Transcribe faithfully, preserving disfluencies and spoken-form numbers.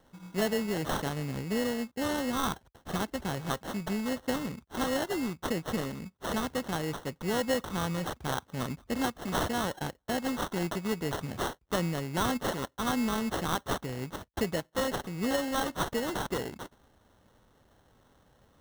Whether you're starting a little or a lot, Shopify helps you do your thing, however you could. Shopify is the global commerce platform that helps you sell at every stage of your business, from the launch your online shop stage to the first real-life store stage.